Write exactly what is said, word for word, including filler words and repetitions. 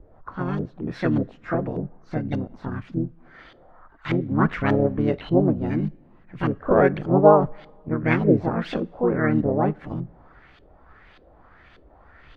caused me so much trouble, said Emmett softly. I'd much rather be at home again, if I could, although your valleys are so queer and delightful.